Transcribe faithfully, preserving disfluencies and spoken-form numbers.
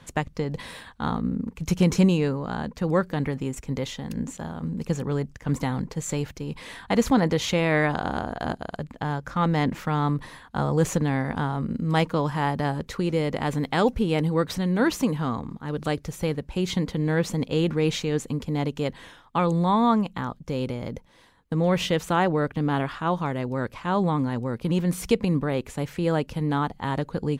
expected um, to continue uh, to work under these conditions um, because it really comes down to safety. I just wanted to share a, a, a comment from a listener. Um, Michael had uh, tweeted, as an L P N who works in a nursing home, I would like to say the patient-to-nurse and aide ratios in Connecticut are long outdated. The more shifts I work, no matter how hard I work, how long I work, and even skipping breaks, I feel I cannot adequately